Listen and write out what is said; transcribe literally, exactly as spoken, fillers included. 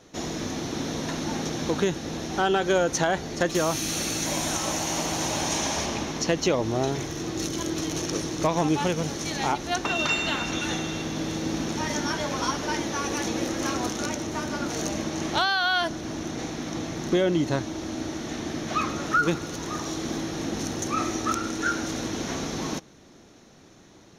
OK， 按那个踩踩脚，踩脚吗？搞好没？快点快点！啊！不要看我这个。快点拿点，我拿拿点大概你们让我抓一张张的。哦哦。不要理他。OK。